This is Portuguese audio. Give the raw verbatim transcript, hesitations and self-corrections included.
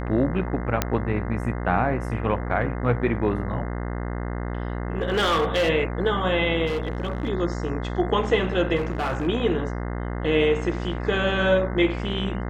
público para poder visitar esses locais? Não é perigoso, não? Não, é, não é, é tranquilo, assim. Tipo, quando você entra dentro das minas, é, você fica meio que